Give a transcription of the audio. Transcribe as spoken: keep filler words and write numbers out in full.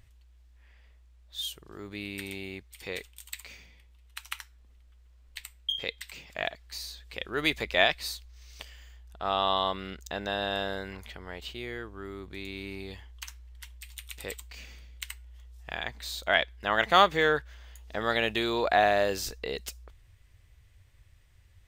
So Ruby pick pick X. Okay, Ruby pick X. Um, and then come right here, Ruby pick X. All right, now we're gonna come up here and we're gonna do as it